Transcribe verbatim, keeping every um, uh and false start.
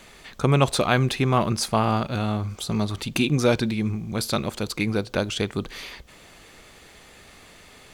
Kommen wir noch zu einem Thema, und zwar, äh, sagen wir mal so, die Gegenseite, die im Western oft als Gegenseite dargestellt wird.